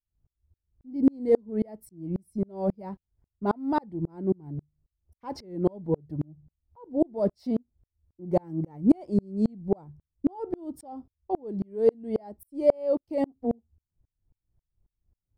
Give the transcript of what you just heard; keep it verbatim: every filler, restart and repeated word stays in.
Ndị niile hụrụ ya tinyere isi n'ọhịa, ma mmadụ ma anụmanụ. Ha chere na ọ bụ ọdụm. Ọ bụ ụbọchị nganga nye ịnyịnya ibu a. N'obi ụtọ, o weliri olu ya tie oke mkpu.